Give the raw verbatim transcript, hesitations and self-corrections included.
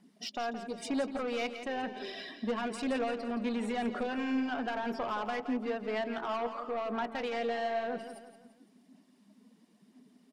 stark. Es gibt viele Projekte. Wir haben viele Leute mobilisieren können, daran zu arbeiten. Wir werden auch materielle